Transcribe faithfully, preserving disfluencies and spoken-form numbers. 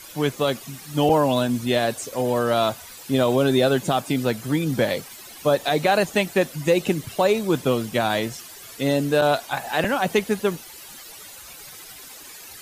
with like New Orleans yet, or uh, you know, one of the other top teams like Green Bay. But I got to think that they can play with those guys, and uh, I, I don't know. I think that the